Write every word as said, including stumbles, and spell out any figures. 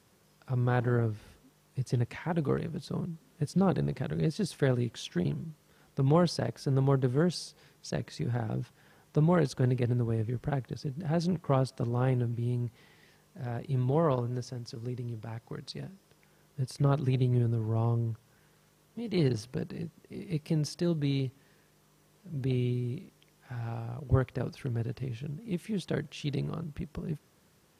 a matter of, it's in a category of its own. It's not in a category, it's just fairly extreme. The more sects and the more diverse sects you have, the more it's going to get in the way of your practice. It hasn't crossed the line of being uh, immoral in the sense of leading you backwards yet. It's not leading you in the wrong. It is, but it it can still be be uh, worked out through meditation. If you start cheating on people, if